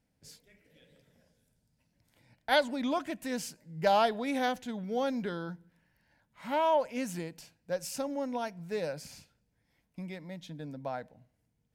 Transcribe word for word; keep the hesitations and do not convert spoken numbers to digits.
As we look at this guy, we have to wonder, how is it that someone like this can get mentioned in the Bible?